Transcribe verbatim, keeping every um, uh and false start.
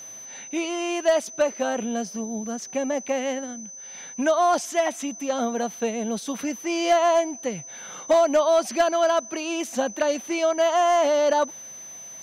y despejar las dudas que me quedan. No sé si te abracé lo suficiente o nos ganó la prisa traicionera.